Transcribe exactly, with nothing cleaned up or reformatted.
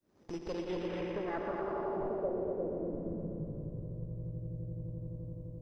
click करेंगे तो यहाँ पर